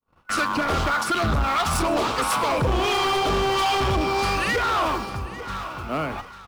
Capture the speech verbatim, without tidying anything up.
So get back to the lab so I can smoke. Ooh, yeah. All right.